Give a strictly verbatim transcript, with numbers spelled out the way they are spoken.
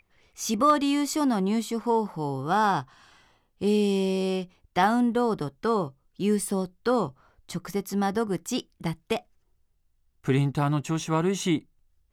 死亡理由書の入手方法は、えー、ダウンロードと郵送と直接窓口だって。プリンターの調子悪いし、